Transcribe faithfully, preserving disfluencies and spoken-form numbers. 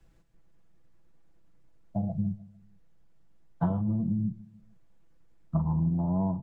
อ๋ออ๋ออ๋อ